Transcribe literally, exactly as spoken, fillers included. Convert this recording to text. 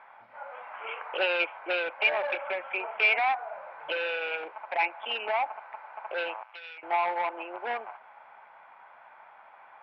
Este, tengo que ser sincera, eh, tranquilo, este, no hubo ningún